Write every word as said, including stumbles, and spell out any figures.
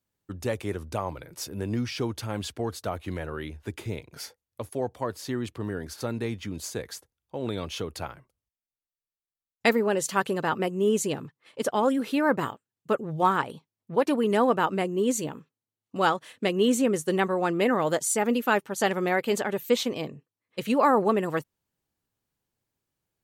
decade of dominance in the new Showtime sports documentary, The Kings, a four-part series premiering Sunday, June sixth, only on Showtime. Everyone is talking about magnesium. It's all you hear about. But why? What do we know about magnesium? Well, magnesium is the number one mineral that seventy-five percent of Americans are deficient in. If you are a woman over